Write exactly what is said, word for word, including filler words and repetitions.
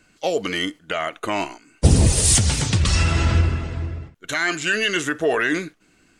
albany dot com. The Times-Union is reporting